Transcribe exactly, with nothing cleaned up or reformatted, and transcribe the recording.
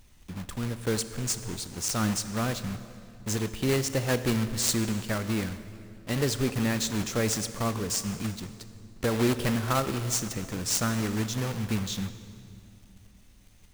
Between the first principles of the science of writing as it appears to have been pursued in Chaldea, and as we can actually trace its progress in Egypt, that we can hardly hesitate to assign the original invention